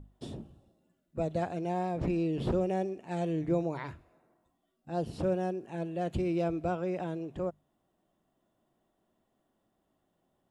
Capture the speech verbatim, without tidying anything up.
بدأنا في سنن الجمعة، السنن التي ينبغي أن